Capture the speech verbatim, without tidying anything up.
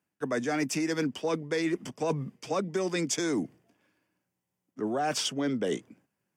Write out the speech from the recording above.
by Johnny Tiedemann, Plug Bait, Club, Plug Building two, the Rat Swim Bait.